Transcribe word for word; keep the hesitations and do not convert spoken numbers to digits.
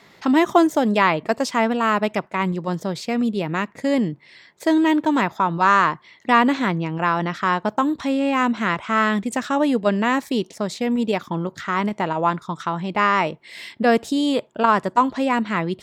ทำให้คนส่วนใหญ่ก็จะใช้เวลาไปกับการอยู่บนโซเชียลมีเดียมากขึ้นซึ่งนั่นก็หมายความว่าร้านอาหารอย่างเรานะคะก็ต้องพยายามหาทางที่จะเข้าไปอยู่บนหน้าฟีดโซเชียลมีเดียของลูกค้าในแต่ละวันของเขาให้ได้โดยที่เราอาจจะต้องพยายามหาวิ